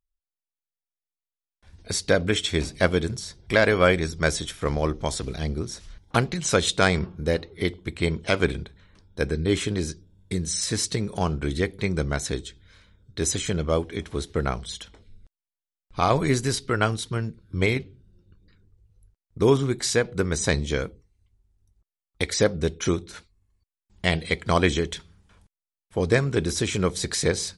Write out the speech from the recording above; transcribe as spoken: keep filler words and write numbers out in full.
established his evidence, clarified his message from all possible angles, until such time that it became evident that the nation is insisting on rejecting the message, decision about it was pronounced. How is this pronouncement made? Those who accept the messenger, accept the truth, and acknowledge it, for them the decision of success